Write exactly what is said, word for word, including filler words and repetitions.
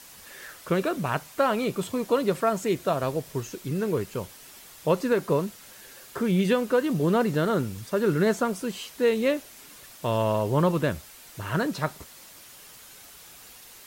그러니까 마땅히 그 소유권은 이제 프랑스에 있다라고 볼 수 있는 거였죠. 어찌됐건 그 이전까지 모나리자는 사실 르네상스 시대의 어, 원 오브 댐 많은 작품